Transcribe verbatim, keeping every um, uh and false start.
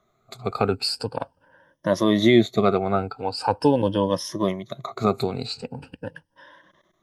とかカルピスとか、なんかそういうジュースとかでもなんかもう砂糖の量がすごいみたいな、角砂糖にしてもみたいな。